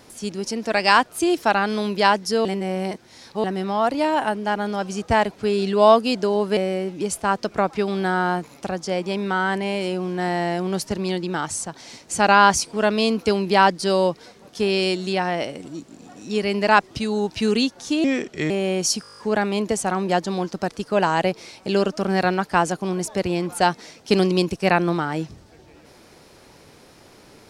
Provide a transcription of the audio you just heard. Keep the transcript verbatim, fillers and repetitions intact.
Sì, duecento ragazzi faranno un viaggio alla memoria, andranno a visitare quei luoghi dove vi è stata proprio una tragedia immane e un, uno sterminio di massa. Sarà sicuramente un viaggio che li, li renderà più, più ricchi e sicuramente sarà un viaggio molto particolare e loro torneranno a casa con un'esperienza che non dimenticheranno mai.